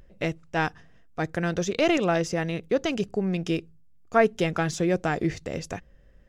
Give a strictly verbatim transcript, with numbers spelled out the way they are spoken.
että vaikka ne on tosi erilaisia, niin jotenkin kumminkin kaikkien kanssa on jotain yhteistä.